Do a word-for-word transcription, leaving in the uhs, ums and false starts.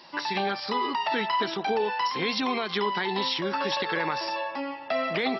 薬がスーッといってそこを正常な状態に修復してくれます。元